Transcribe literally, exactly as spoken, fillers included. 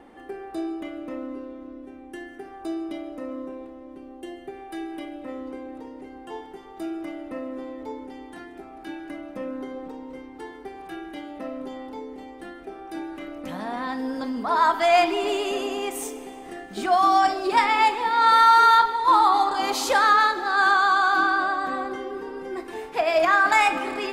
M'avelis gioie amore scian e allegri